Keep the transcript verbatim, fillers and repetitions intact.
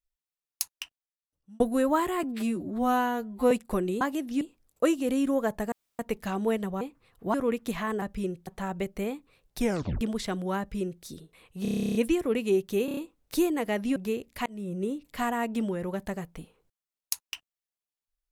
Mũgwĩ wa rangi wa ngoikoni agĩthiĩ ũigĩrĩirwo gatagatĩ ka mwena wa gĩthiũrũrĩ kĩhana pinki ta mbete kĩa mũcamu wa pinki. Gĩthiũrũrĩ gĩkĩ kĩna gathiũrũrĩ kanini ka rangi mwerũ gatagatĩ.